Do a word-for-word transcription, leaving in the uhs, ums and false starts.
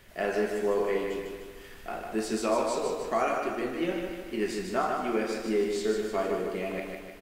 as a flow agent. Uh, this is also a product of India. It is not U S D A certified organic.